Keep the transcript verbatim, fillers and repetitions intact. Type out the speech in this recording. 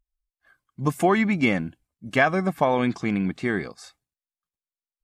Before you begin, gather the following cleaning materials: